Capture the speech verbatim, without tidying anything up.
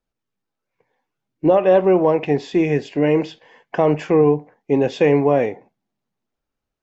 Not everyone can see his dreams come true in the same way.